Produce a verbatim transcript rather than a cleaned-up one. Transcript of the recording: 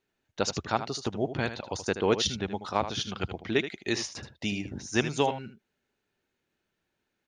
Das bekannteste Moped aus der Deutschen Demokratischen Republik ist die Simson